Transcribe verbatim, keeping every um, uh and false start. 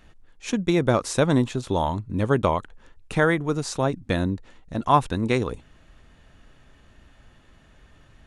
Should be about seven inches long, never docked, carried with a slight bend, and often gaily.